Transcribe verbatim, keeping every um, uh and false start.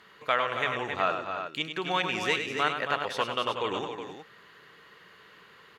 কাৰণহে মোৰ ভাল, কিন্তু মই নিজে ইমান এটা পছন্দ নকৰো